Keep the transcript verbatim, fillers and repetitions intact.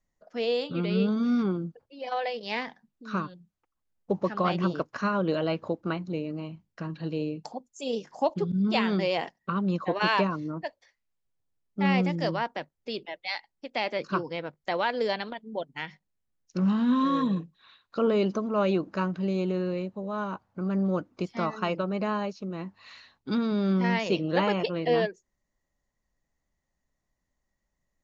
เพลงอือยู่ในมเดียวอะไรอย่างเงี้ยอืค่ะมอุปกทำไงดีรณ์ทำกับข้าวหรืออะไรครบไหมหรือยังไงกลางทะเลครบสิครบอืทุกอมย่างเลยอ่ะอ้ามีคแต่ว่ารบทุกอย่างเนาะถ้าอืใช่ถ้าเกิดว่าแบมบติดแบบเนี้ยพี่แต่จะอยู่ไงค่ะแบบแต่ว่าเรือน้ำมันหมดนะอ่เาออก็เลยต้องลอยอยู่กลางทะเลเลยเพราะว่าน้ำมันหมดติดใช่ต่อใครก็ไม่ได้ใช่ไหมอืมใช่สิ่งแรแล้วมันพี่เออกเลยนะ